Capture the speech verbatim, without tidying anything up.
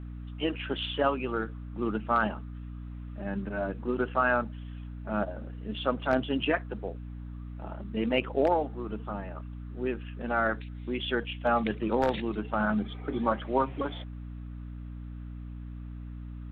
intracellular glutathione. And uh, glutathione uh, is sometimes injectable. Uh, they make oral glutathione. We've, in our research, found that the oral glutathione is pretty much worthless.